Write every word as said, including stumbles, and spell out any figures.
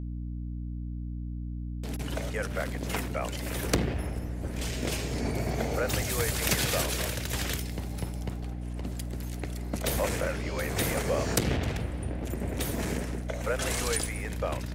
Care package inbound. Friendly U A V inbound. Hostile U A V above. Friendly U A V inbound.